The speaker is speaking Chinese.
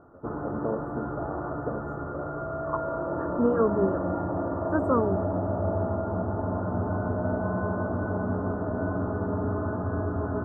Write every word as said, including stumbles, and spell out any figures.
很多事情啊这样子的。没有没有，这种